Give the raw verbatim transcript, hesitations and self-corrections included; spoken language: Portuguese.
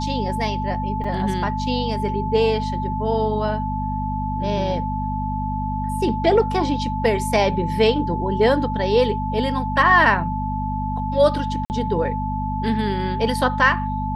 patinhas, né? Entre, entre uhum. as patinhas, ele deixa de boa. Uhum. É, assim, pelo que a gente percebe vendo, olhando pra ele, ele não tá com outro tipo de dor. Uhum. Ele só tá